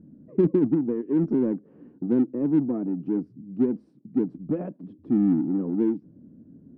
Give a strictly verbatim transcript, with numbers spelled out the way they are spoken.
their intellect, then everybody just gets gets back to you. You know, they